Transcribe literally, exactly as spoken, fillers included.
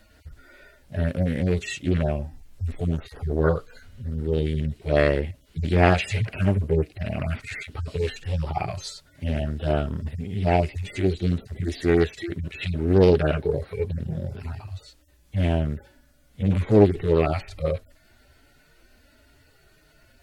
and, and it's, you know, things to work in a really unique way. Yeah, she had kind of a breakdown after she published Hill House. And, um, yeah, I think she was doing some pretty serious treatment. She really got agoraphobia in the house. And, and before we get to the last book,